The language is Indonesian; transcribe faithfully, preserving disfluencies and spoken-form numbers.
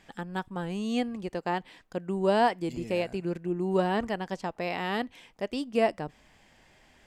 anak main gitu kan. Kedua, jadi kayak Iya. tidur duluan karena kecapean. Ketiga,